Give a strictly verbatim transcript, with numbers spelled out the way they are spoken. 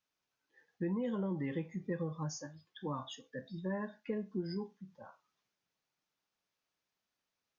Le Néerlandais récupérera sa victoire sur tapis vert quelques jours plus tard.